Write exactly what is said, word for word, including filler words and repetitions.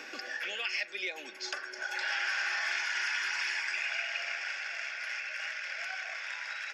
نرحب باليهود.